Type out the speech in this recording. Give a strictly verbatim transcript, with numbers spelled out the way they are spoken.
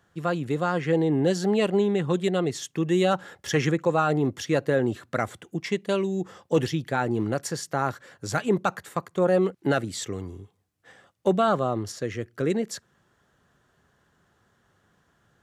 bývají vyváženy nezměrnými hodinami studia, přežvikováním přijatelných pravd učitelů, odříkáním na cestách, za impact faktorem na výsluní. Obávám se, že klinické